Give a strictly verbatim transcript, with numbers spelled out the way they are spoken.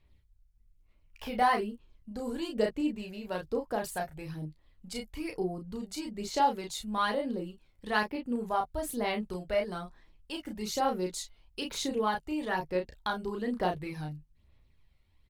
ਖਿਡਾਰੀ ਦੂਹਰੀ ਗਤੀ ਦੀ ਵੀ ਵਰਤੋਂ ਕਰ ਸਕਦੇ ਹਨ, ਜਿੱਥੇ ਉਹ ਦੂਜੀ ਦਿਸ਼ਾ ਵਿੱਚ ਮਾਰਨ ਲਈ ਰੈਕੇਟ ਨੂੰ ਵਾਪਸ ਲੈਣ ਤੋਂ ਪਹਿਲਾਂ ਇੱਕ ਦਿਸ਼ਾ ਵਿੱਚ ਇੱਕ ਸ਼ੁਰੂਆਤੀ ਰੈਕੇਟ ਅੰਦੋਲਨ ਕਰਦੇ ਹਨ।